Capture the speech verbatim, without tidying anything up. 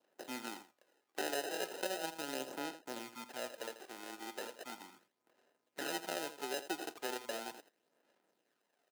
T V. Further information and you can contact Community dot T V. Content is directly supported by